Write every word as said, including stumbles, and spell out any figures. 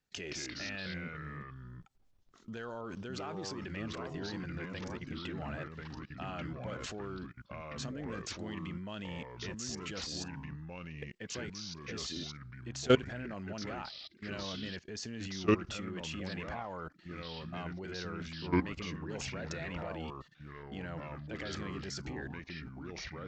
case. And there are there's obviously a demand for Ethereum and the things that you can do on it. Um, but for something that's going to be money, it's just it's like it's, it's so dependent on one guy. You know, I mean, if as soon as you were to achieve any power um, with it, or, or make any real threat to anybody, you know, that guy's going to get disappeared.